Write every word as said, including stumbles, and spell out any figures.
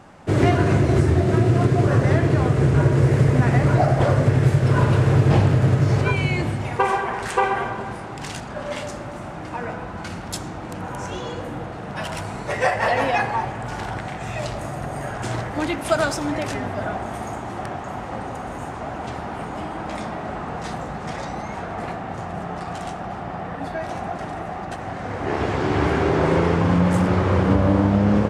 We'll take a photo of someone taking a photo.